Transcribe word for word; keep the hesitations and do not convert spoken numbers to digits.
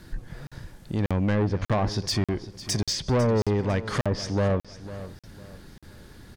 you know, marries a prostitute to display like Christ's love.